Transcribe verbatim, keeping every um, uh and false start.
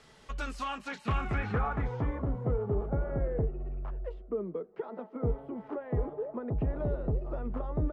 zwanzig zwanzig, ja, die schieben Filme, ey. Ich bin bekannt dafür zu flame. Meine Kehle ist ein Flammen.